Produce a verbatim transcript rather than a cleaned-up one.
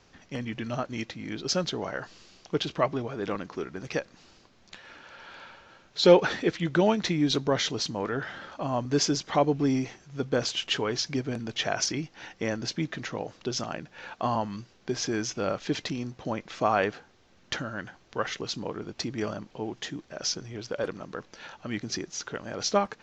and you do not need to use a sensor wire, which is probably why they don't include it in the kit. So if you're going to use a brushless motor, um, this is probably the best choice given the chassis and the speed control design. Um, this is the fifteen point five turn brushless motor, the T B L M zero two S, and here's the item number. Um, you can see it's currently out of stock,